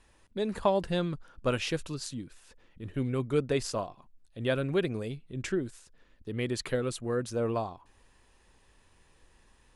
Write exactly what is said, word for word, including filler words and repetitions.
Men called him but a shiftless youth, in whom no good they saw, and yet unwittingly, in truth, they made his careless words their law.